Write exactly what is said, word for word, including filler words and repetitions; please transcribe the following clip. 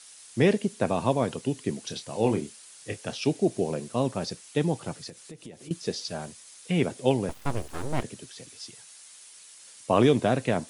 Merkittävä havainto tutkimuksesta oli, että sukupuolen kaltaiset demografiset tekijät itsessään eivät olleet merkityksellisiä. Paljon tärkeämpää